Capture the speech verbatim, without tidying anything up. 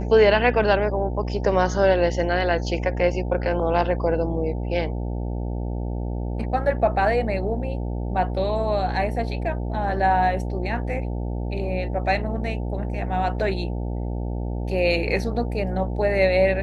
¿Pudieras recordarme como un poquito más sobre la escena de la chica que decís porque no la recuerdo muy bien? Es cuando el papá de Megumi mató a esa chica, a la estudiante. Eh, el papá de Megumi, ¿cómo es que se llamaba? Toyi, que es uno que no puede ver